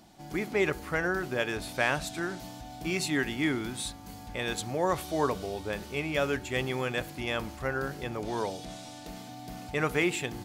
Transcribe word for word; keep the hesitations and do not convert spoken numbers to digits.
We've made a printer that is faster, easier to use, and is more affordable than any other genuine F D M printer in the world. Innovation